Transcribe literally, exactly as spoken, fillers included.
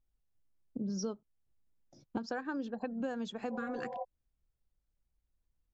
بالظبط. انا بصراحه مش بحب مش بحب اعمل اكل.